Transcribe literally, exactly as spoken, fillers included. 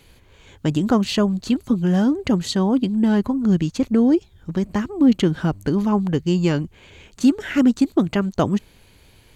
Và những con sông chiếm phần lớn trong số những nơi có người bị chết đuối, với tám mươi trường hợp tử vong được ghi nhận, chiếm hai mươi chín phần trăm tổng